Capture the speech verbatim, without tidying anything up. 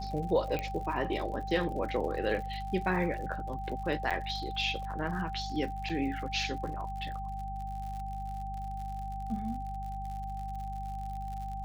从我的出发点，我见过周围的人，一般人可能不会带皮吃它，但它皮也不至于说吃不了这样。嗯。